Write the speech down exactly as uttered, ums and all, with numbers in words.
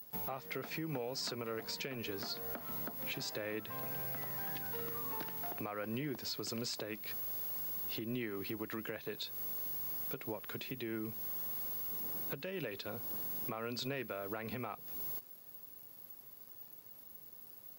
After a few more similar exchanges, she stayed. Mara knew this was a mistake. He knew he would regret it. But what could he do? A day later, Maren's neighbor rang him up.